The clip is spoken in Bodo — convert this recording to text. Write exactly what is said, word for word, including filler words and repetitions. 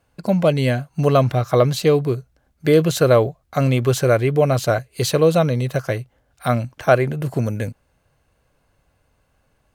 बे कम्पानिया मुलाम्फा खालामसेयावबो बे बोसोराव आंनि बोसोरारि ब'नासआ एसेल' जानायनि थाखाय आं थारैनो दुखु मोनदों।